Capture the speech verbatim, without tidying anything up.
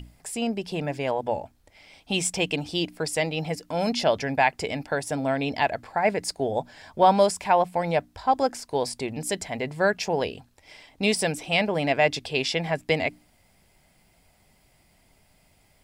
vaccine became available. He's taken heat for sending his own children back to in-person learning at a private school, while most California public school students attended virtually. Newsom's handling of education has been a